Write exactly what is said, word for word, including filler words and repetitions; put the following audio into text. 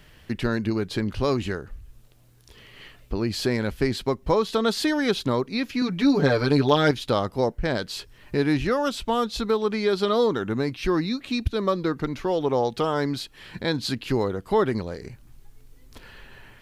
returned to its enclosure. Police say in a Facebook post, on a serious note, if you do have any livestock or pets, it is your responsibility as an owner to make sure you keep them under control at all times and secured accordingly.